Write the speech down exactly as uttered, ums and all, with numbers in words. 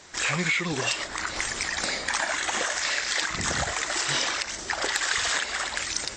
看那个石头吧。